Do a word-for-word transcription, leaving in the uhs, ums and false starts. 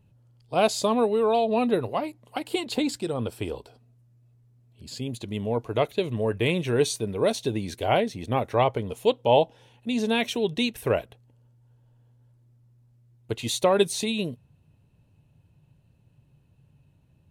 Last summer we were all wondering, why, why can't Chase get on the field? He seems to be more productive, more dangerous than the rest of these guys. He's not dropping the football, and he's an actual deep threat. But you started seeing